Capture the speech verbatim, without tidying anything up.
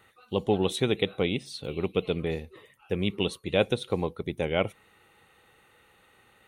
La població d'aquest país agrupa també temibles pirates com el capità Garfin.